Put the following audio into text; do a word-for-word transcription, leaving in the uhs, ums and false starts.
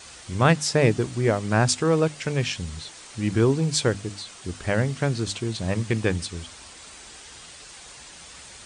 You might say that we are master electronicians, rebuilding circuits, repairing transistors and condensers.